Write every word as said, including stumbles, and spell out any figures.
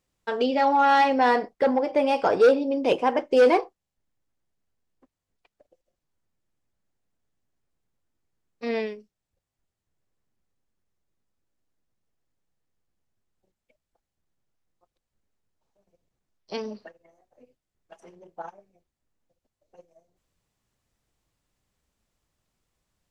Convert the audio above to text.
đi ra ngoài mà cầm một cái tai nghe có dây thì mình thấy khá bất tiện đấy. Ừ. Ừ.